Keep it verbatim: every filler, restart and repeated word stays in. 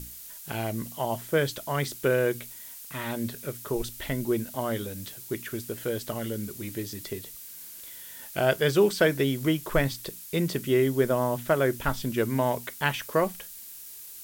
um, our first iceberg, and of course Penguin Island, which was the first island that we visited. Uh, there's also the request interview with our fellow passenger Mark Ashcroft.